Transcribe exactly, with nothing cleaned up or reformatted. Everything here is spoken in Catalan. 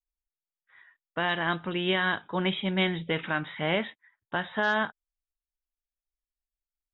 Per ampliar coneixements de francès, passa